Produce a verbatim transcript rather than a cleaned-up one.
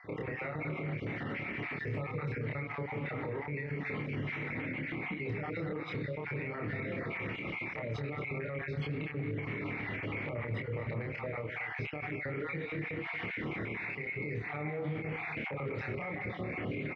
Estamos representando a Colombia y estamos representando a Nicaragua para hacer la primera vez para el departamento de la que estamos observando.